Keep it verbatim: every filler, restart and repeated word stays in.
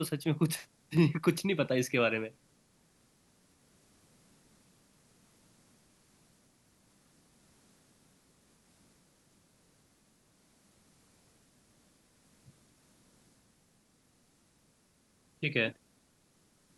तो सच में कुछ कुछ नहीं पता इसके बारे में। ठीक है।